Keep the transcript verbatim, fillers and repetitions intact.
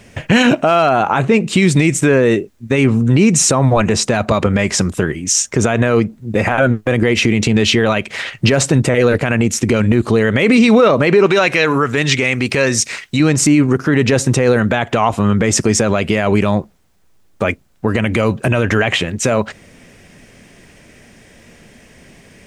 Uh, I think Q's needs to, they need someone to step up and make some threes. Cause I know they haven't been a great shooting team this year. Like Justin Taylor kind of needs to go nuclear. Maybe he will, maybe it'll be like a revenge game because U N C recruited Justin Taylor and backed off him and basically said like, yeah, we don't like, we're going to go another direction. So